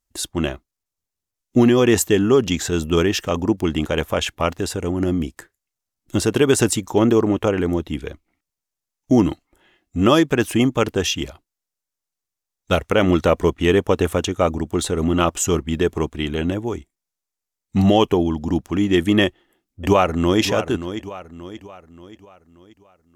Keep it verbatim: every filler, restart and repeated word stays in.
spunea: uneori este logic să-ți dorești ca grupul din care faci parte să rămână mic. Însă trebuie să ții cont de următoarele motive. unu. Noi prețuim părtășia. Dar prea multă apropiere poate face ca grupul să rămână absorbit de propriile nevoi. Motoul grupului devine doar noi și atât. Doar noi, doar noi, doar noi, doar noi, doar noi.